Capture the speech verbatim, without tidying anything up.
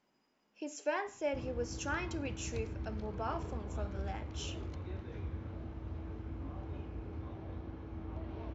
His friend said he was trying to retrieve a mobile phone from the ledge.